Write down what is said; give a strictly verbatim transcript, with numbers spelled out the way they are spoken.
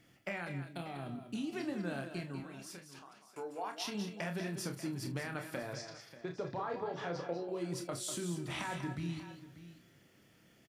And um, even in the in recent times, we're watching evidence of things manifest that the Bible has always assumed had to be